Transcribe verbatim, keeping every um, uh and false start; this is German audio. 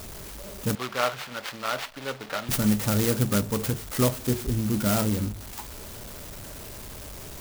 Der bulgarische Nationalspieler begann seine Karriere bei Botev Plovdiv in Bulgarien.